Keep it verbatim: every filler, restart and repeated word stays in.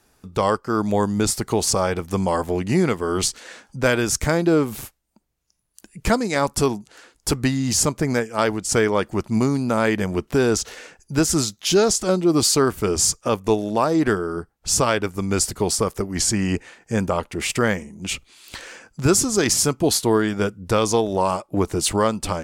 darker, more mystical side of the Marvel universe that is kind of coming out to to be something that I would say, like with Moon Knight and with this, this is just under the surface of the lighter side of the mystical stuff that we see in Doctor Strange. This is a simple story that does a lot with its runtime.